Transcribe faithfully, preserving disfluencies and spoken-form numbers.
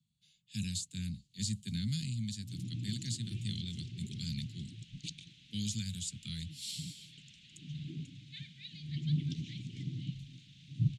hädästään. Ja sitten nämä ihmiset, jotka pelkäsivät ja olivat niin kuin vähän niin kuin pois lähdössä tai